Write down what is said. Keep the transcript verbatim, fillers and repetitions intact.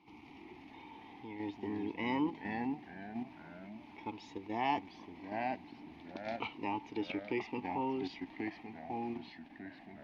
Here's the new end. End, end, end. Comes to that. Comes to that. that. Down to this replacement hose. This replacement hose. Replacement